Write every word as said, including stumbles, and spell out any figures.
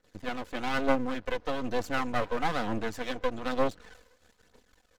Nacional moi preto desa balconada, onde seguen pendurados